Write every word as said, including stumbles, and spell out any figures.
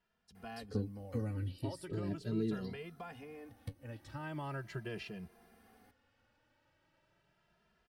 It's bags and more. Around his All Tacoma spoons are made by hand in a time-honored tradition.